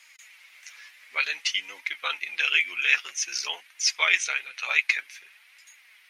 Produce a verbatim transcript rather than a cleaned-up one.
Valentino gewann in der regulären Saison zwei seiner drei Kämpfe.